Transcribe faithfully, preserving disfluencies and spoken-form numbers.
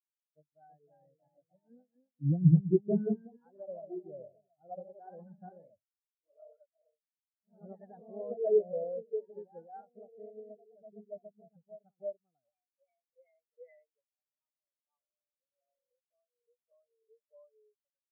Yang hentikan Álvaro Vadillo. Álvaro, ¿qué tal? Buenas tardes. Bueno, ¿qué tal? ¿Cómo está yendo este pedazo de la forma?